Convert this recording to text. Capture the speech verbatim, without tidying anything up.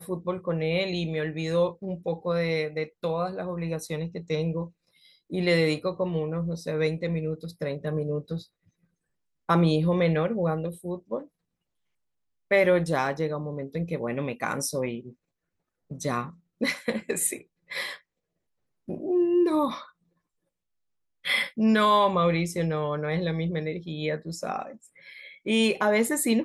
fútbol con él y me olvido un poco de, de todas las obligaciones que tengo y le dedico como unos, no sé, veinte minutos, treinta minutos a mi hijo menor jugando fútbol, pero ya llega un momento en que, bueno, me canso y ya, sí. No, no, Mauricio, no, no es la misma energía, tú sabes. Y a veces sí nos